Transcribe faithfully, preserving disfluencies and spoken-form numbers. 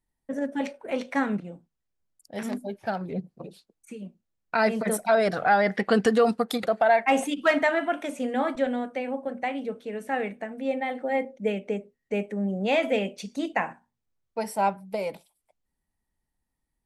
Ese fue el, el cambio. Ese fue el cambio. Sí. Ay, pues Entonces, a ver, a ver, te cuento yo un poquito para... ay, sí, cuéntame porque si no, yo no te dejo contar y yo quiero saber también algo de, de, de, de tu niñez, de chiquita. Pues a ver.